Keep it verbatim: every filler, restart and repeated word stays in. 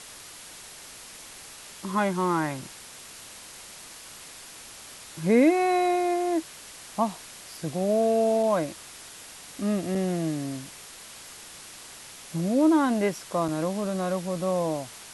はいはい。へえ。あ、すごーい。うんうん。そうなんですか。なるほどなるほど。